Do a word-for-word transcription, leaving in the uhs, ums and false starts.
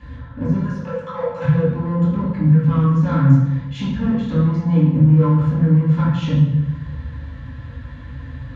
As Elizabeth caught the her-bewildered look in her father's eyes, she perched on his knee in the old familiar fashion.